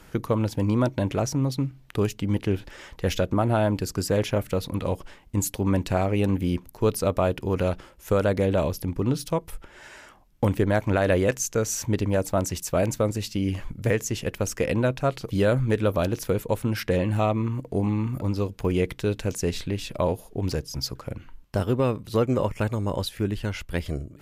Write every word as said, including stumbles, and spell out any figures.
bekommen, dass wir niemanden entlassen müssen durch die Mittel der Stadt Mannheim, des Gesellschafters und auch Instrumentarien wie Kurzarbeit oder Fördergelder aus dem Bundestopf. Und wir merken leider jetzt, dass mit dem Jahr zweitausendzweiundzwanzig die Welt sich etwas geändert hat. Wir mittlerweile zwölf offene Stellen haben, um unsere Projekte tatsächlich auch umsetzen zu können. Darüber sollten wir auch gleich nochmal ausführlicher sprechen.